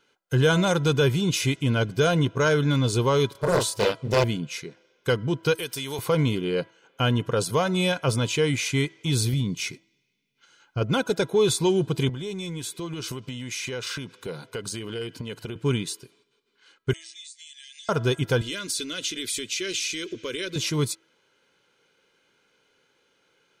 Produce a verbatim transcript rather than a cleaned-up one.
Леонардо да Винчи иногда неправильно называют просто да Винчи, как будто это его фамилия, а не прозвание, означающее «из Винчи». Однако такое словоупотребление не столь уж вопиющая ошибка, как заявляют некоторые пуристы. При жизни Леонардо итальянцы начали все чаще упорядочивать